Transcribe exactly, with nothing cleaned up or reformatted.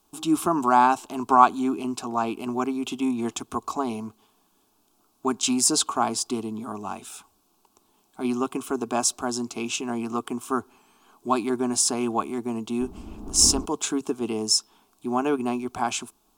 you from wrath and brought you into light. And what are you to do? You're to proclaim what Jesus Christ did in your life. Are you looking for the best presentation? Are you looking for what you're going to say, what you're going to do? The simple truth of it is, you want to ignite your passion